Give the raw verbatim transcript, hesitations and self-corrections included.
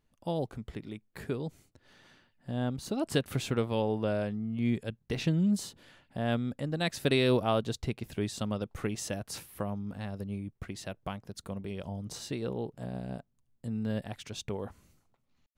all completely cool. Um, so that's it for sort of all the new additions. Um, in the next video, I'll just take you through some of the presets from uh, the new preset bank that's going to be on sale uh, in the Extra store.